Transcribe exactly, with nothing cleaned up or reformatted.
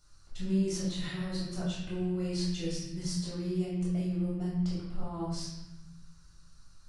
To me, such a house and such a doorway suggest mystery and a romantic past.